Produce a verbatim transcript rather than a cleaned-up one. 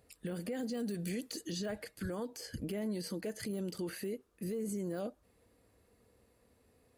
Leur gardien de but, Jacques Plante, gagne son quatrième trophée Vézina.